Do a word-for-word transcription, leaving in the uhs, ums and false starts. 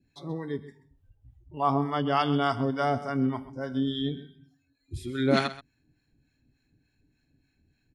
رسولك اللهم اجعلنا هداة مهتدين. بسم الله